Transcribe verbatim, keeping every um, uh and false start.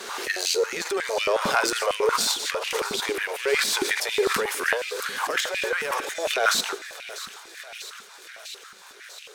is uh, he's doing well, has his moments, but let's give him grace to continue to pray for him. Our tonight we have a pastor.